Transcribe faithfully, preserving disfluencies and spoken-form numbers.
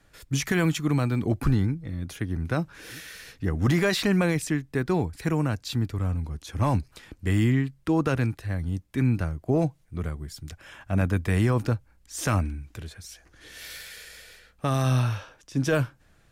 뮤지컬 형식으로 만든 오프닝 예, 트랙입니다. 예, 우리가 실망했을 때도 새로운 아침이 돌아오는 것처럼 매일 또 다른 태양이 뜬다고 노래하고 있습니다. Another Day of the Sun 들으셨어요. 아, 진짜